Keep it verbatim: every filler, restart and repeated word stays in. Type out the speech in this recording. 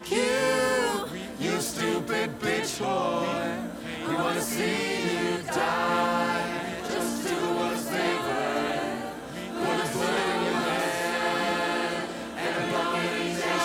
You, you stupid bitch boy, we wanna see you die. Just do us a favor, put a gun in your head and a bomb in your